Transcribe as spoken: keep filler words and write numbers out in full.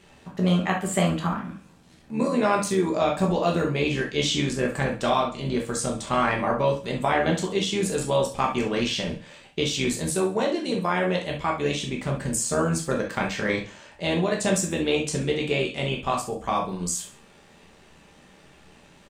happening at the same time. Moving on to a couple other major issues that have kind of dogged India for some time are both environmental issues as well as population issues. And so when did the environment and population become concerns for the country, and what attempts have been made to mitigate any possible problems?